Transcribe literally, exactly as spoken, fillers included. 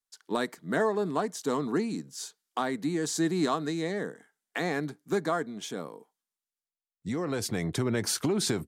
like Marilyn Lightstone Reads, Idea City on the Air, and The Garden Show. You're listening to an exclusive